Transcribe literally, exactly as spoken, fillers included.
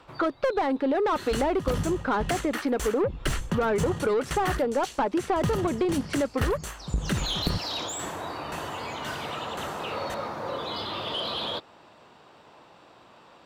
కొత్త బ్యాంకులో నా పిల్లాడి కోసం ఖాతా తెరిచినప్పుడు వాళ్ళు ప్రోత్సాహకంగా పది శాతం వడ్డీని ఇచ్చినప్పుడు